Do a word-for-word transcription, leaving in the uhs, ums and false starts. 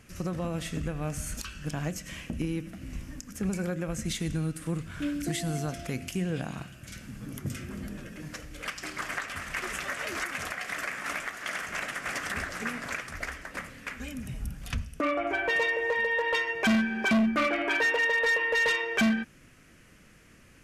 Podobało się dla was grać i chcemy zagrać dla was jeszcze jeden utwór, który się nazywa Tequila.